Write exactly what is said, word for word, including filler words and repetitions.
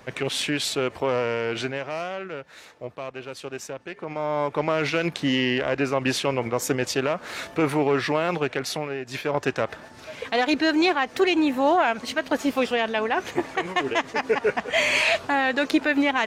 Un cursus euh, général, on part déjà sur des C A P. Comment, comment un jeune qui a des ambitions donc, dans ces métiers-là peut vous rejoindre? Quelles sont les différentes étapes? Alors, il peut venir à tous les niveaux. Je ne sais pas trop s'il faut que je regarde là ou là. Comme vous voulez. euh, donc, il peut venir à